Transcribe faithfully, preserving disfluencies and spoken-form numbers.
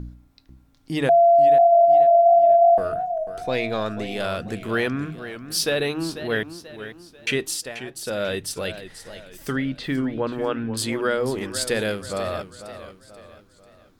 you know, you know, you know, or playing on the uh, the Grim setting where shit stats, uh, it's like three two one one zero instead of uh,